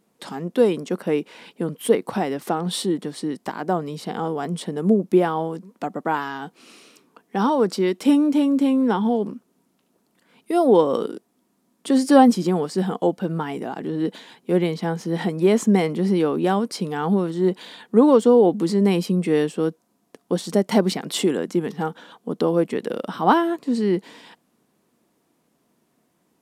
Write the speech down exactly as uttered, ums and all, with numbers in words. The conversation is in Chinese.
团队，你就可以用最快的方式就是达到你想要完成的目标叭叭叭。然后我其实听听听，然后因为我就是这段期间我是很 open mind 的啦，就是有点像是很 yes man， 就是有邀请啊，或者是如果说我不是内心觉得说我实在太不想去了，基本上我都会觉得好啊，就是